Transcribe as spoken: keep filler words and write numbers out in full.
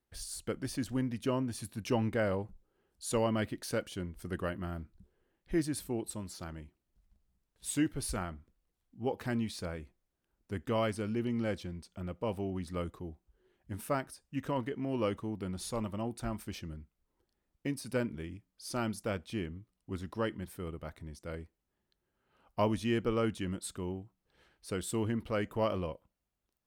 But this is Windy John, this is the John Gale, so I make exception for the great man. Here's his thoughts on Sammy. Super Sam, what can you say? The guy's a living legend and above all he's local. In fact, you can't get more local than the son of an old town fisherman. Incidentally, Sam's dad Jim was a great midfielder back in his day. I was year below Jim at school, so saw him play quite a lot.